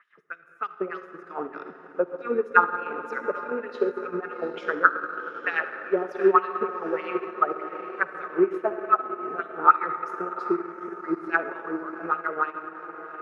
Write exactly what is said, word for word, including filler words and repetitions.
something else is going on. The food is not the answer. The food is just a minimal trigger that, yes, we want to take away, like, press the reset button and allow your system to reset while we work on your life.